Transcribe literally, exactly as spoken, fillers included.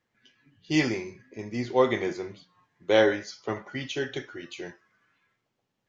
Healing in these organisms varies from creature to creature.